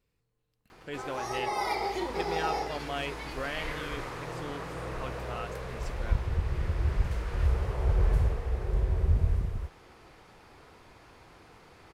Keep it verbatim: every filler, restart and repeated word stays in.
Please go ahead, hit me up on my brand new Pixel Podcast Instagram.